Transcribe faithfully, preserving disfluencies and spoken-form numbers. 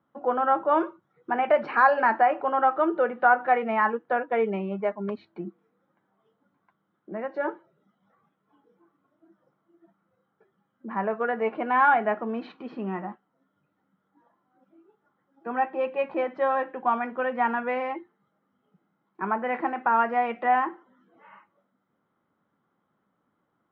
কোনো রকম মানে এটা ঝাল না, তাই কোনো রকম তরি তরকারি নেই, আলুর তরকারি নেই। এই দেখো মিষ্টি, দেখেছো? ভালো করে দেখে নাও, এই দেখো মিষ্টি সিঙ্গারা। তোমরা কে কে খেয়েছো একটু কমেন্ট করে জানাবে। আমাদের এখানে পাওয়া যায় এটা।